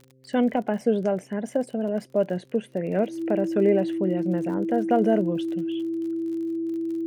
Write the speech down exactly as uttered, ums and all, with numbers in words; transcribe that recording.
Són capaços d'alçar-se sobre les potes posteriors per assolir les fulles més altes dels arbustos.